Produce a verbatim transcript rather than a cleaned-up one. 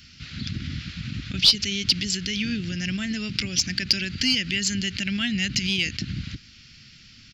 Вообще-то я тебе задаю его нормальный вопрос, на который ты обязан дать нормальный ответ.